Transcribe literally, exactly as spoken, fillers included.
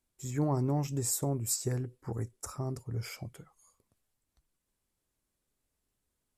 Illusion, un ange descend du ciel pour étreindre le chanteur.